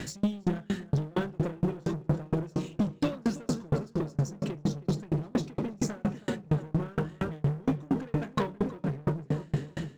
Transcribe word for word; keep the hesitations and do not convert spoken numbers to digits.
silla, llevando, trayendo los computadores y todas estas cosas, cosas hacen que nosotros tengamos que pensar de forma eh, muy concreta cómo conectamos.